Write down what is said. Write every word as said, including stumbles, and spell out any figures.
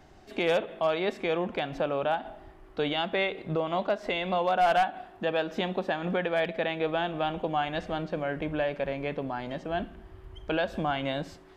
Square और ये square root cancel हो रहा है, तो यहाँ पे दोनों का सेम ओवर आ रहा है। जब एलसीएम को सेवन पे डिवाइड करेंगे वन, वन को माइनस वन से मल्टीप्लाई करेंगे तो माइनस वन प्लस माइनस